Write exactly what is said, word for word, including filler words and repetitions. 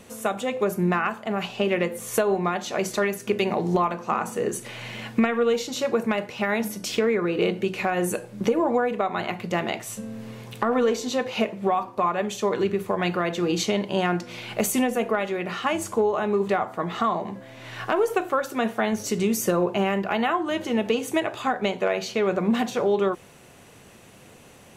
subject was math, and I hated it so much I started skipping a lot of classes. My relationship with my parents deteriorated because they were worried about my academics. Our relationship hit rock bottom shortly before my graduation, and as soon as I graduated high school, I moved out from home. I was the first of my friends to do so, and I now lived in a basement apartment that I shared with a much older